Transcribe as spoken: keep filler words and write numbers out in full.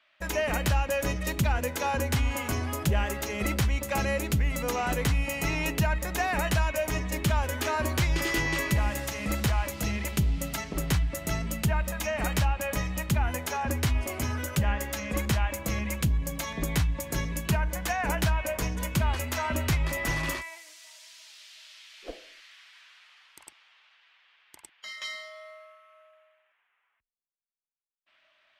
हटारे विच घर कर गई यारी तेरी पी करे पीव वारगी जट दे हटारे विच घर कर गई यारी तेरी यारी तेरी जट दे हटारे विच घर कर गई यारी तेरी यारी तेरी जट दे हटारे विच घर कर गई।